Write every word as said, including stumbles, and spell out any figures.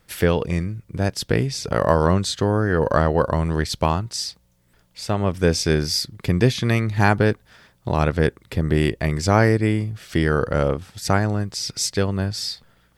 fill in that space, our own story or our own response. Some of this is conditioning, habit. A lot of it can be anxiety, fear of silence, stillness.